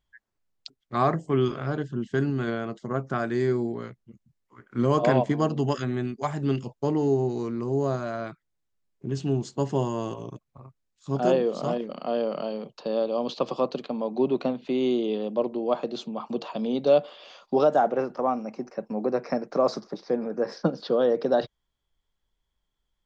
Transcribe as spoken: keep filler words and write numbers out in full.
عارفه ال- عارف الفيلم، انا اتفرجت عليه و... اللي هو كان اه فيه برضه بقى من واحد من ابطاله، اللي هو كان اسمه مصطفى خاطر، ايوه صح؟ ايوه ايوه ايوه بتهيألي اه مصطفى خاطر كان موجود، وكان في برضو واحد اسمه محمود حميدة، وغادة عبد الرازق طبعا اكيد كانت موجودة، كانت رقصت في الفيلم ده شوية كده.